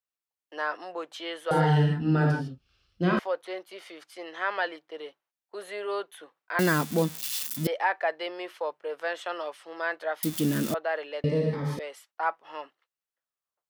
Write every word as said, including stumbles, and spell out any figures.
na mgbochi ịzụ ahịa mmadụ. N'afọ twenty fifteen, ha malitere kụziri otu a na-akpọ The Academy for Prevention of Human Trafficking and Other Related Affairs (TAPHUM)